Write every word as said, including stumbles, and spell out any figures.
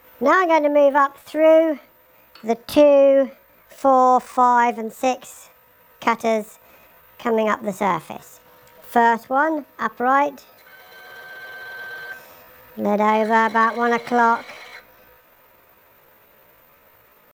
Now I'm going to move up through the two, four, five and six cutters coming up the surface. First one, upright, lead over about one o'clock,